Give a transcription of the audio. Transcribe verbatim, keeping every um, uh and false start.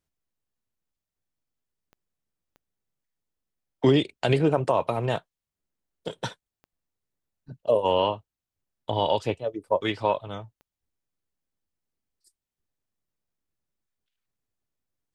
อุ๊ยอันนี้คือคำตอบป่ะครับเนี่ยอ๋ออ๋อโอเคแค่วิเคราะห์วิเคราะห์เนอะ